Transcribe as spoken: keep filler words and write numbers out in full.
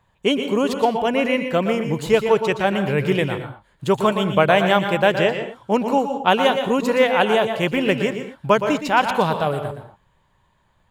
ᱤᱧ cruise company ᱨᱮᱱ ᱠᱟᱹᱢᱤ ᱢᱩᱠᱷᱤᱭᱟᱹ ᱠᱚ ᱪᱮᱛᱟᱱᱤᱧ ᱨᱟᱹᱜᱤ ᱞᱮᱱᱟ ᱡᱚᱠᱷᱚᱱ ᱤᱧ ᱵᱟᱰᱟᱭ ᱧᱟᱢ ᱠᱮᱫᱟ ᱡᱮ ᱩᱱᱠᱩ ᱟᱞᱮᱭᱟᱜ ᱠᱨᱩᱡᱽ ᱨᱮ ᱟᱞᱮᱭᱟᱜ ᱠᱮᱵᱤᱱ ᱞᱟᱹᱜᱤᱫ ᱵᱟᱹᱲᱛᱤ ᱪᱟᱨᱡᱽ ᱠᱚ ᱦᱟᱛᱟᱣ ᱮᱫᱟ ᱾